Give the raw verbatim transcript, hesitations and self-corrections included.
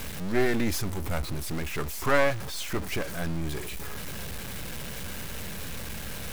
really simple pattern. It's a mixture of prayer, scripture and music.